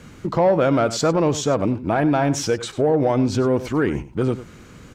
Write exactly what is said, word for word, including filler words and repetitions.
Call them at seven oh seven, nine nine six, four one oh three. Visit